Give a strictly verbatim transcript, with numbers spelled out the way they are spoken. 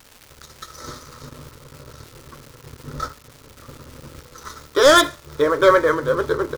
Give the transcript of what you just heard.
Damn it! Damn it! Damn it! Damn it! Damn it! Damn it!